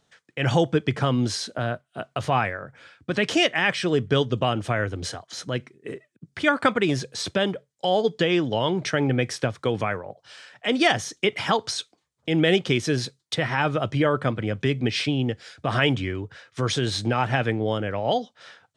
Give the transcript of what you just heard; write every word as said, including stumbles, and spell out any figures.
and hope it becomes uh, a fire. But they can't actually build the bonfire themselves. Like, P R companies spend all day long trying to make stuff go viral. And yes, it helps in many cases to have a P R company, a big machine behind you versus not having one at all.